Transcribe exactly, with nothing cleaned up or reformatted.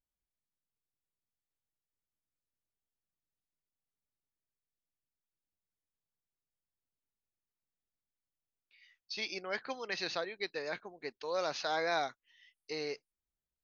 Sí, y no es como necesario que te veas como que toda la saga, eh,